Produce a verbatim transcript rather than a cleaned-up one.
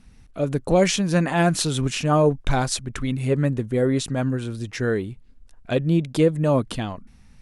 Of the questions and answers which now passed between him and the various members of the jury, I need give no account.